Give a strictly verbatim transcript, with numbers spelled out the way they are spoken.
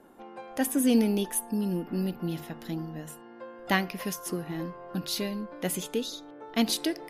dass du sie in den nächsten Minuten mit mir verbringen wirst. Danke fürs Zuhören und schön, dass ich dich ein Stück